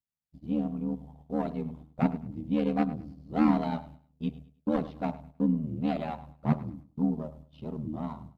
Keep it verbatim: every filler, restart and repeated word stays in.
землю уходим, как двери вокзала, и точка туннеля, как дуло черна.